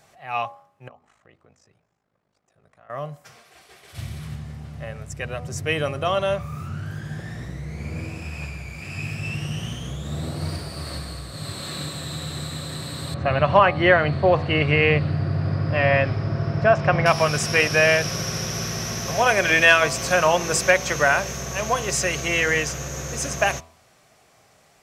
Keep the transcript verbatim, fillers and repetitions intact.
our knock frequency. Turn the car on. And let's get it up to speed on the dyno. So I'm in a high gear, I'm in fourth gear here, and just coming up onto speed there. And what I'm going to do now is turn on the spectrograph, and what you see here is, this is back